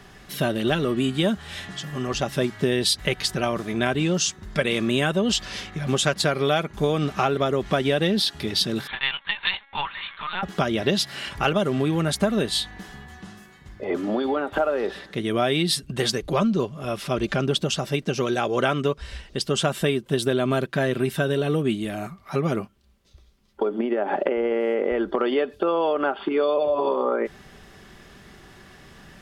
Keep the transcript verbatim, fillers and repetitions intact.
de la Lobilla. Son unos aceites extraordinarios, premiados, y vamos a charlar con Álvaro Pallares, que es el gerente de Oleícola Pallares. Álvaro, muy buenas tardes. Eh, muy buenas tardes. ¿Que lleváis desde cuándo uh, fabricando estos aceites o elaborando estos aceites de la marca Irriza de la Lobilla, Álvaro? Pues mira, eh, el proyecto nació